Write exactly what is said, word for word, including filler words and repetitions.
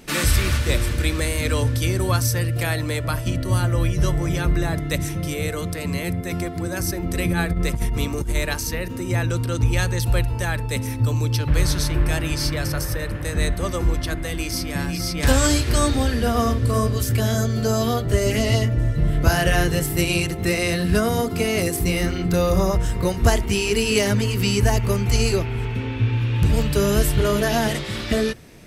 Decirte, primero quiero acercarme, bajito al oído voy a hablarte. Quiero tenerte, que puedas entregarte, mi mujer hacerte y al otro día despertarte. Con muchos besos y caricias, hacerte de todo muchas delicias. Estoy como loco buscándote para decirte lo que siento. Compartiría mi vida contigo, junto a explorar el